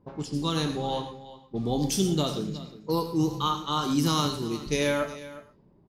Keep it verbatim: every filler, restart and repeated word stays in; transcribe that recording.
자꾸 중간에 뭐, 뭐 멈춘다든지 어, 으, 아, 아 이상한 소리 there